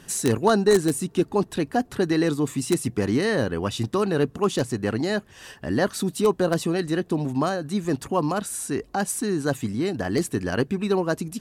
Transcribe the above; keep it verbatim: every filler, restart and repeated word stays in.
Ces Rwandaises ainsi que contre quatre de leurs officiers supérieurs. Washington reproche à ces dernières leur soutien opérationnel direct au mouvement du vingt-trois mars à ses affiliés dans l'Est de la République démocratique du